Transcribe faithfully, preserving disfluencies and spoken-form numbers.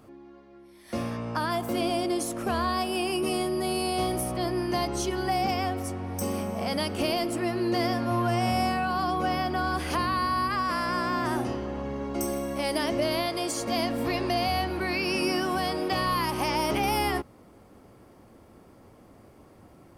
I finished crying in the instant that you left, and I can't remember where or when or how. And I banished every memory you and I had ever.